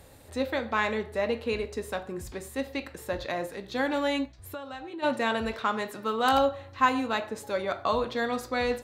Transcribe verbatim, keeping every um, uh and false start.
different binder dedicated to something specific such as journaling. So let me know down in the comments below how you like to store your old journal spreads,